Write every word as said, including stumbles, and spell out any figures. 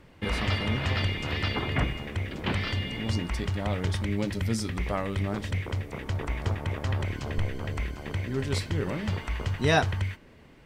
Or something. It wasn't the Tick Gallery, it's when you went to visit the Barrows Mansion. You were just here, weren't you? Yeah.